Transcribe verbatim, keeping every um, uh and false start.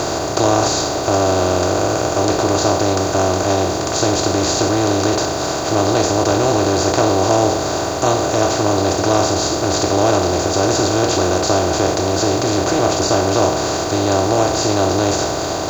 glass uh, or liquid or something, um, and seems to be severely lit from underneath. And what they normally do is they cut a little hole um, out from underneath the glass and, and stick a light underneath it. So this is virtually that same effect, and you see it gives you pretty much the same result. The uh, light sitting underneath